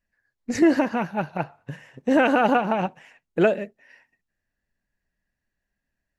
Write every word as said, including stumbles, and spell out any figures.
แล้ว